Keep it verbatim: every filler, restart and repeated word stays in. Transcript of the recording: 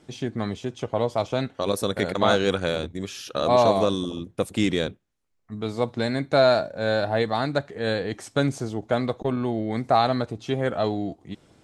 مشيت ما مشيتش خلاص عشان خلاص انا كده آه، كده معايا غيرها يعني، دي مش مش اه افضل تفكير يعني. بالظبط، لان انت آه، هيبقى عندك اكسبنسز والكلام ده كله، وانت على ما تتشهر او